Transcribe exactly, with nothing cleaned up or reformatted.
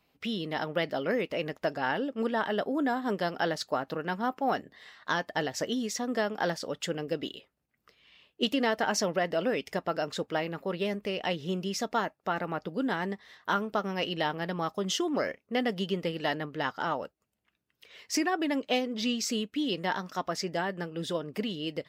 P na ang red alert ay nagtagal mula alauna hanggang alas kwatro ng hapon at alas sais hanggang alas otso ng gabi. Itinataas ang red alert kapag ang supply ng kuryente ay hindi sapat para matugunan ang pangangailangan ng mga consumer na nagiging dahilan ng blackout. Sinabi ng N G C P na ang kapasidad ng Luzon Grid